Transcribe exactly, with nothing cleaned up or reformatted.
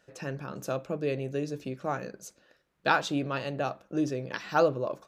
ten pounds, so I'll probably only lose a few clients. But actually, you might end up losing a hell of a lot of